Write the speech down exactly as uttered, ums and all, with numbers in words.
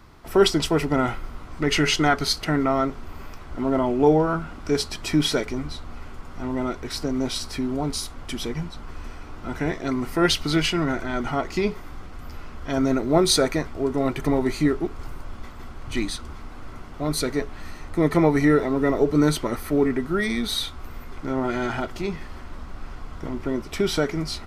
First things first, we're going to make sure snap is turned on, and we're going to lower this to two seconds, and we're going to extend this to one two seconds. Okay, and the first position we're going to add hotkey, and then at one second we're going to come over here. Oop, geez, one second. We're going to come over here and we're going to open this by forty degrees. Then we're going to add hotkey. Then we'll bring it to two seconds.